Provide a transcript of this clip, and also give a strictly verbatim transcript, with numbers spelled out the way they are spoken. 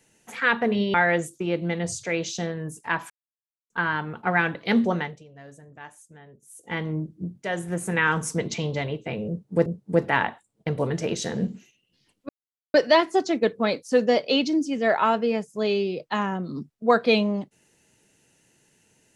happening as far as the administration's efforts um, around implementing those investments? And does this announcement change anything with, with that implementation? But that's such a good point. So the agencies are obviously um, working